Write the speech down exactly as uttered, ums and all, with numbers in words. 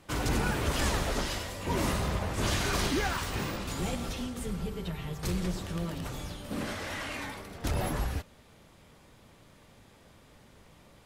Red team's inhibitor has been destroyed.